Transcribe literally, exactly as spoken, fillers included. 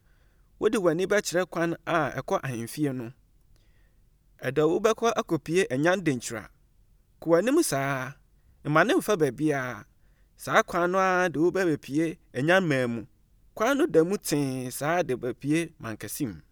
Wode w'ani bɛkyerɛ kwan a ɛkɔ ahemfie no. Ɛda wobɛkɔ akɔpie ɛnyan denkyira. Kɔ w'anim saa, mma ne mfa baabiara. Saa kwan no ara de wobɛbɛpie ɛnyan maa mu. Kwan no da mu tee saa de bɛpie mankasim.